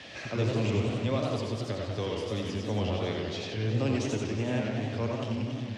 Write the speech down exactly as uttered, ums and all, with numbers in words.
Ale zdążył. Niełatwo Słupska do stolicy Pomorza dojechać. No niestety nie. Korki.